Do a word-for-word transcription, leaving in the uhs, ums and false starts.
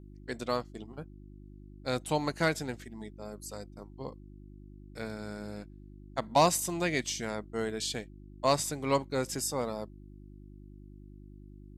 Bir dram filmi. Ee, Tom McCarthy'nin filmiydi abi zaten bu. Ee, ya Boston'da geçiyor abi böyle şey. Boston Globe gazetesi var abi.